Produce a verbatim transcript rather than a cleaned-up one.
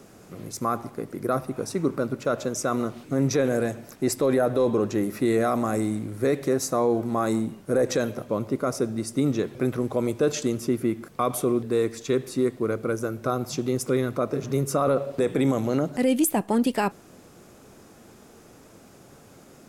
numismatică, epigrafică, sigur, pentru ceea ce înseamnă, în genere, istoria Dobrogei, fie ea mai veche sau mai recentă. Pontica se distinge printr-un comitet științific absolut de excepție, cu reprezentanți și din străinătate și din țară de primă mână. Revista Pontica